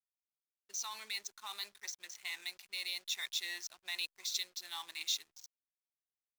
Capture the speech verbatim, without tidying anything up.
The song remains a common Christmas hymn in Canadian churches of many Christian denominations.